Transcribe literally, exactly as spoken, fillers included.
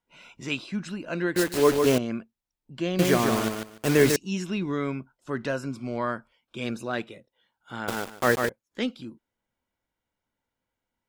is a hugely underexplored game, game genre, and there's easily room for dozens more games like it. Uh, Arthur, thank you.